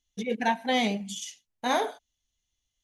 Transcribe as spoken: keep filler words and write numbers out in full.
De ir para frente. Hã?